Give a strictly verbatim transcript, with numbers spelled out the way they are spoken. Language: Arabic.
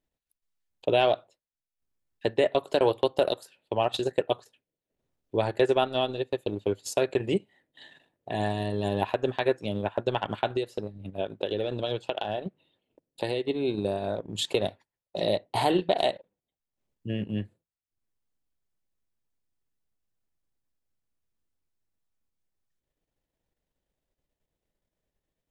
فضيع وقت، فاتضايق اكتر واتوتر اكتر، فما اعرفش اذاكر اكتر، وهكذا بقى نقعد نلف في ال في في الcycle دي آآ ل لحد ما حاجة يعني لحد ما ما حد يفصل يعني أنت غالبًا دماغي بتفرقع يعني، فهي دي المشكلة يعني. آآ هل بقى إمم، إمم.